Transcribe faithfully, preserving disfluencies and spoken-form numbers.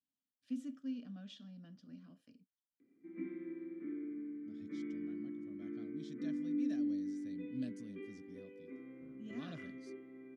physically, emotionally, mentally healthy. I should turn my microphone back on. We should definitely be that way, as to say mentally and physically healthy. For yeah. a lot of things.